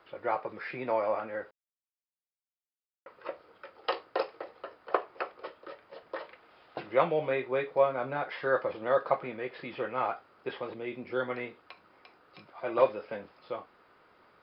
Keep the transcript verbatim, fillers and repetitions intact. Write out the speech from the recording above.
So a drop of machine oil on there. Jumbo may make one. I'm not sure if another company makes these or not. This one's made in Germany. I love the thing. So.